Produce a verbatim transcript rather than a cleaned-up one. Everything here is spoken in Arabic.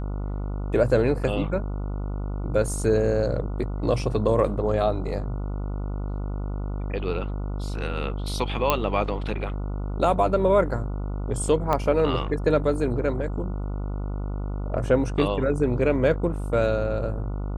تبقى تمارين اه. خفيفة، بس آه، بتنشط الدورة الدموية عندي يعني. حلو ده. بس آه، الصبح بقى ولا بعد ما بترجع؟ لا، بعد ما برجع الصبح، عشان انا اه. مشكلتي انا بنزل من غير ما اكل. عشان مشكلتي اه. بنزل من غير ما اكل، ف